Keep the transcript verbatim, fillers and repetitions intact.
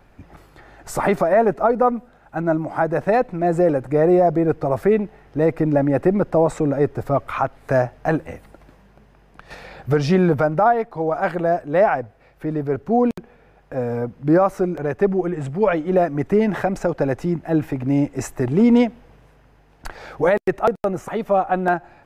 الصحيفة قالت أيضا أن المحادثات ما زالت جارية بين الطرفين، لكن لم يتم التوصل لأي اتفاق حتى الآن. فيرجيل فان دايك هو أغلى لاعب في ليفربول، بيصل راتبه الأسبوعي إلى مئتين وخمسة وثلاثين ألف جنيه استرليني. وقالت أيضا الصحيفة أن